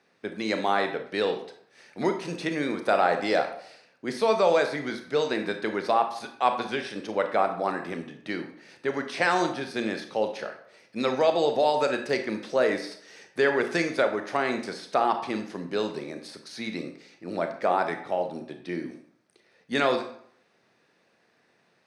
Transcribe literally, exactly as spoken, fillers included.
of Nehemiah to build. And we're continuing with that idea. We saw, though, as he was building, that there was op- opposition to what God wanted him to do. There were challenges in his culture. In the rubble of all that had taken place, there were things that were trying to stop him from building and succeeding in what God had called him to do. You know,